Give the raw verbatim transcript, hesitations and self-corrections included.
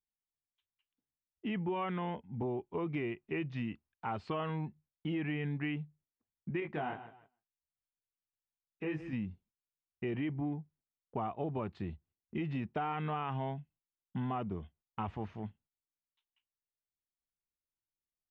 Ibu ọnụ bụ oge eji asọ iri nri dịka esi eribu kwa ụbọchị iji taa anụ ahụ mmadụ afụfụ.